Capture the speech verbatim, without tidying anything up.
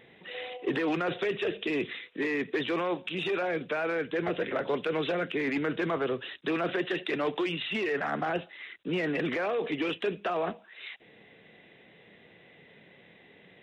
de unas fechas que, eh, pues yo no quisiera entrar en el tema hasta que la Corte no sea la que dirime el tema, pero de unas fechas que no coinciden nada más, ni en el grado que yo ostentaba,